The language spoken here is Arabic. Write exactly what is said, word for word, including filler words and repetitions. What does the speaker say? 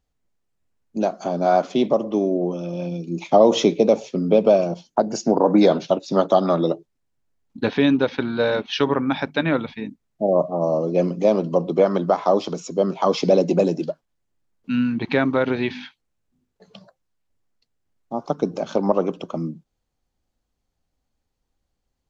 لا انا في برضو آه، الحواوشي كده في امبابة، في حد اسمه الربيع، مش عارف سمعت عنه ولا لا. ده فين ده؟ في ال... في شبرا الناحية التانية ولا فين؟ اه اه، جامد جامد برضو، بيعمل بقى حواوشي، بس بيعمل حواوشي بلدي بلدي بقى. امم بكام بقى الرغيف؟ اعتقد اخر مرة جبته كان